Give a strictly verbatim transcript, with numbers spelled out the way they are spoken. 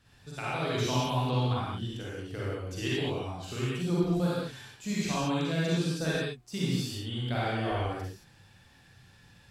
是达到一个双方都满意的一个结果啦。所以这个部分，据传闻应该就是在近期应该要来